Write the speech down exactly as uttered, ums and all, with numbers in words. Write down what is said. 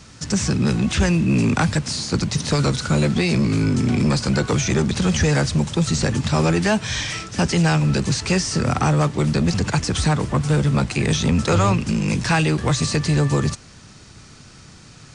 ჩვენ აქაც ცოტათი ვცხოვრობთ ქალები იმასთან დაკავშირებით, რომ ჩვენ რაც მოგწონს ის არის მთავარი და საწინააღმდეგო სქესს არ ვაკვირდებით და კაცებს არ უყვართ ბევრი მაკიაჟი, იმიტომ რომ ქალი უყვარს ისეთი როგორიც